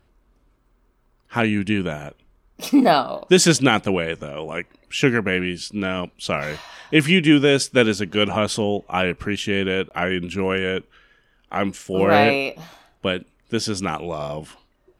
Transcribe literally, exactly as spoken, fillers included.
how you do that. No. This is not the way, though. Like, sugar babies, no, sorry. If you do this, that is a good hustle. I appreciate it. I enjoy it. I'm for right. it. But this is not love.